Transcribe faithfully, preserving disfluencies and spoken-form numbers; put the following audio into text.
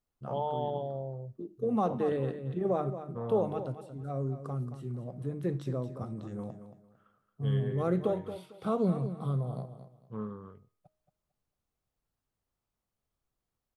あなんというか、ここまでではとはまた違う感じの、全然違う感じの、うあ、ん、割とええ、多分あのうん、